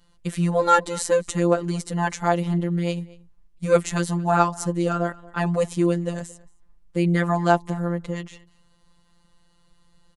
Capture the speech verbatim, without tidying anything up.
If you will not do so too, at least do not try to hinder me. You have chosen well, said the other. I am with you in this. They never left the hermitage.